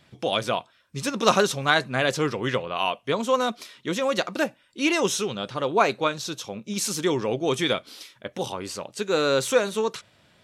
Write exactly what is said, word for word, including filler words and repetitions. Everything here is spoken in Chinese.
不好意思啊，你真的不知道它是从哪哪一台车揉一揉的啊。比方说呢，有些人会讲啊，不对，一六十五呢，它的外观是从一四六揉过去的。哎，不好意思哦，这个虽然说它